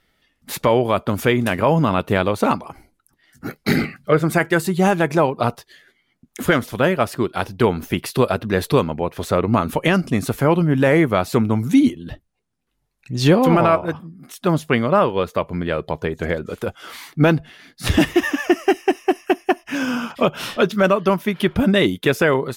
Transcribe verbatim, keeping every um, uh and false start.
sparat de fina granarna till alla oss andra. Och som sagt, jag är så jävla glad att främst för deras skull att de fick strö- att det blev strömavbrott för Södermalm. För äntligen så får de ju leva som de vill. Ja. För man har, de springer där och röstar på Miljöpartiet och helvete. Men och, och, men de fick ju panik. Jag såg